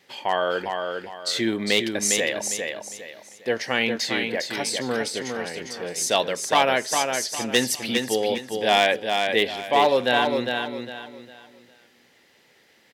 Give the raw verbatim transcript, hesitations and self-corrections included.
hard, hard to make to a sale. Make a sale. They're trying, they're trying to get to customers, get customers, they're trying to sell their sell products, their products convince, convince people, people that, that they should follow, follow them. them.